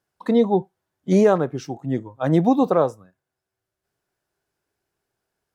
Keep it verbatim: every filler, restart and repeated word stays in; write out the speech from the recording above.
книгу, и я напишу книгу. Они будут разные?